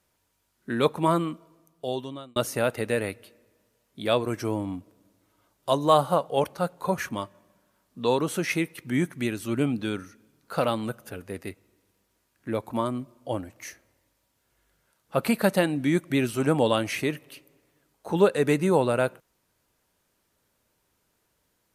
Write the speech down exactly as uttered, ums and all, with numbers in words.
Lokman oğluna nasihat ederek, "Yavrucuğum, Allah'a ortak koşma. Doğrusu şirk büyük bir zulümdür, karanlıktır," dedi. Lokman on üç. Hakikaten büyük bir zulüm olan şirk, kulu ebedi olarak